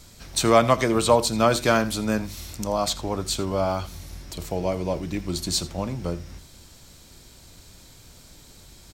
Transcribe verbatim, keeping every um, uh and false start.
to uh, not get the results in those games, and then in the last quarter to uh, to fall over like we did was disappointing. But